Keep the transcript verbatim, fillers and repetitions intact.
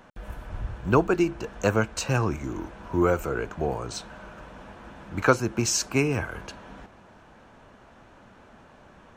Nobody'd ever tell you, whoever it was, because they'd be scared.